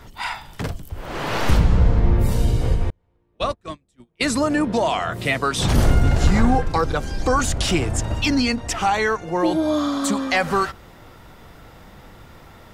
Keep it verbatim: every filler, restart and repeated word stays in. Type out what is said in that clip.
Welcome to Isla Nublar, campers. You are the first kids in the entire world Whoa. to ever